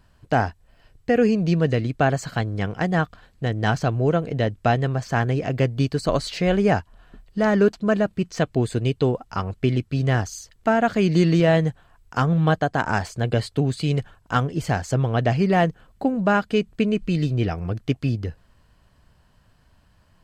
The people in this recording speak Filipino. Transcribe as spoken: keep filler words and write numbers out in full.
Ta, pero hindi madali para sa kanyang anak na nasa murang edad pa na masanay agad dito sa Australia, lalo't malapit sa puso nito ang Pilipinas. Para kay Lilian, ang matataas na gastusin ang isa sa mga dahilan kung bakit pinipili nilang magtipid.